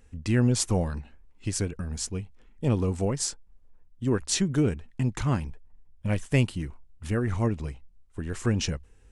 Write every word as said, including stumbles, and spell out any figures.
"Dear Miss Thorne," he said earnestly, in a low voice, "you are too good and kind, and I thank you very heartily for your friendship."